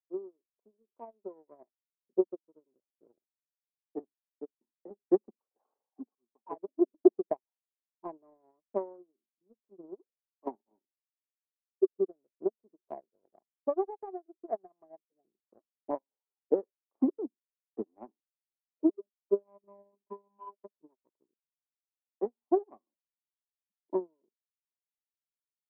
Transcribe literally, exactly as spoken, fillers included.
うん、記事街道が出てくるんですよ。で、で、え、出てあ、出てきた。あの、そういう時期にうんうん。できるんですね、記事街道が。その他の時期は何もやってないんですよ。あ、え、記事って何記事ってあの、その時のことです。え、そうなのうん。